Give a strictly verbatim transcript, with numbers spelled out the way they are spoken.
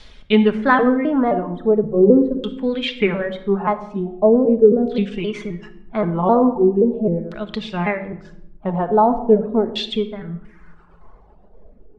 In the flowery meadows were the bones of the foolish sailors who had seen only the lovely faces and long golden hair of the sirens, and had lost their hearts to them.